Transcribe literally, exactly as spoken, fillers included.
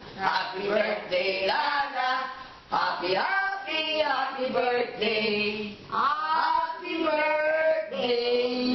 Happy birthday, Lana. Happy, happy, happy birthday. Happy birthday.